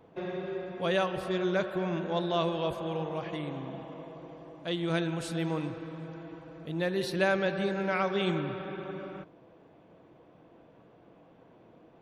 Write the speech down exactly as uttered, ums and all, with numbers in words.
ويغفر لكم والله غفور رحيم. أيها المسلمون، إن الإسلام دين عظيم